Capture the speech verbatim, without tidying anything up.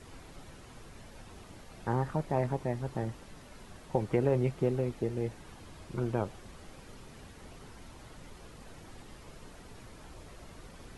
อ่าเข้าใจเข้าใจเข้าใจผมเก็ตเลยนี่เก็ตเลยเก็ตเลยมันแบบ